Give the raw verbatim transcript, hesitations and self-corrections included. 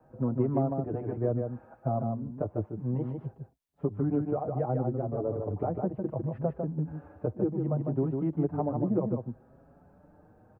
nur in dem Maße geregelt werden, ähm, dass es nicht zur Bühne für die eine oder die andere Seite kommt. Gleichzeitig wird auch nicht stattfinden, dass irgendjemand hier durchgeht mit Hammer und Siegel auf dem